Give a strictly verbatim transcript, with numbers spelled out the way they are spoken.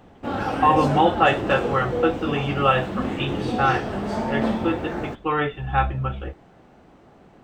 Although multi-step were implicitly utilized from ancient times, their explicit exploration happened much later.